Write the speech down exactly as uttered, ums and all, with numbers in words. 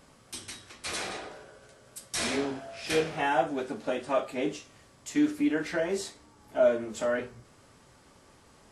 You should have, with the plate top cage, two feeder trays. Um, sorry,